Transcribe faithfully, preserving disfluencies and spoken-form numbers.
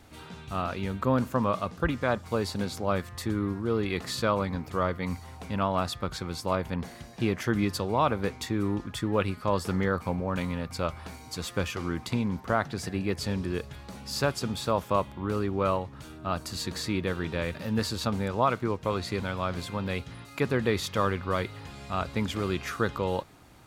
Uh, you know, going from a, a pretty bad place in his life to really excelling and thriving in all aspects of his life, and he attributes a lot of it to to what he calls the miracle morning, and it's a it's a special routine and practice that he gets into that sets himself up really well uh, to succeed every day. And this is something that a lot of people probably see in their life, is when they get their day started right, uh, things really trickle